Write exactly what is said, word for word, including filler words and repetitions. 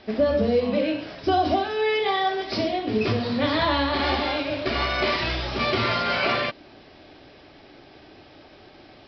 The baby, so hurry down the chimney tonight.